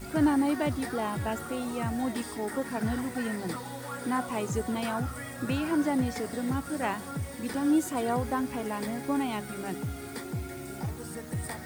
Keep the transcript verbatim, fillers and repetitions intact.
खोनानाय बादिब्ला वाजपेयीया म'दीखौ बोखारनो लुबैयोमोन, नाथाय जोबनायाव बे हान्जानि सोद्रोमाफोरा बिथांनि सायाव दांथाइ लानो गनायाखैमोन।